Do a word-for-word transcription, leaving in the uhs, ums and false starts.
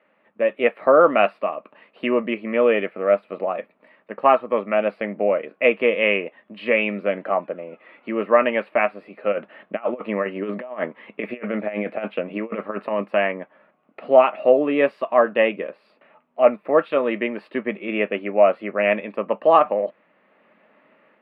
that if her messed up, he would be humiliated for the rest of his life. The class with those menacing boys, a k a. James and company. He was running as fast as he could, not looking where he was going. If he had been paying attention, he would have heard someone saying, Plotholius Ardagus. Unfortunately, being the stupid idiot that he was, he ran into the plot hole.